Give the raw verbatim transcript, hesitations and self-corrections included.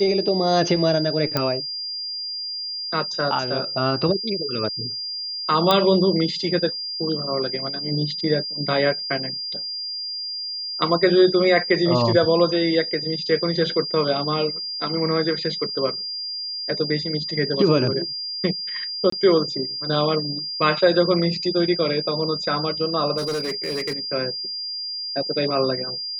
গেলে তো মা আছে, মা রান্না করে খাওয়ায়। আচ্ছা আর আচ্ছা। আহ, তোমার কি খেতে ভালো লাগে? আমার বন্ধু মিষ্টি খেতে খুবই ভালো লাগে, মানে আমি মিষ্টির একদম ডায়াট ফ্যান একটা। আমাকে যদি তুমি এক কেজি মিষ্টি ও, দা বলো যে এই এক কেজি মিষ্টি এখনই শেষ করতে হবে আমার, আমি মনে হয় যে শেষ করতে পারবো, এত বেশি মিষ্টি খেতে কি পছন্দ বলো? করি আমি। সত্যি বলছি, মানে আমার বাসায় যখন মিষ্টি তৈরি করে তখন হচ্ছে আমার জন্য আলাদা করে রেখে রেখে দিতে হয় আর কি, এতটাই ভালো লাগে আমার।